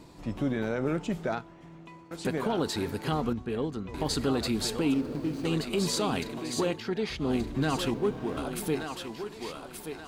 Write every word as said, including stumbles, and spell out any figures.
The quality of the carbon build and possibility of speed can be seen inside, where traditional Nauta woodwork fits.